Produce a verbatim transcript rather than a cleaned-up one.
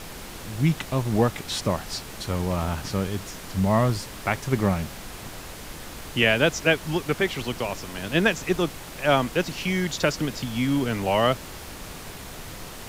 week of work starts. So uh, so it's tomorrow's back to the grind. Yeah, that's that. Look, the pictures looked awesome, man, and that's it. Look, um, that's a huge testament to you and Laura.